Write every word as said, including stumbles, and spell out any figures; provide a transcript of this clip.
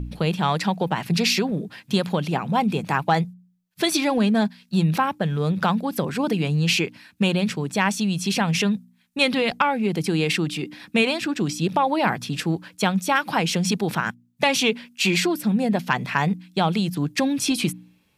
回调超过 百分之十五， 跌破两万点大关。分析认为呢，引发本轮港股走弱的原因是美联储加息预期上升。面对二月的就业数据，美联储主席鲍威尔提出将加快升息步伐，但是指数层面的反弹要立足中期去。